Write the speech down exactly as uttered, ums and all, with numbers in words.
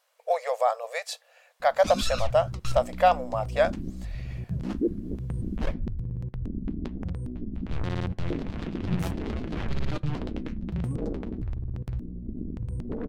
ο Γιοβάνοβιτς, κακά τα ψέματα, στα δικά μου μάτια.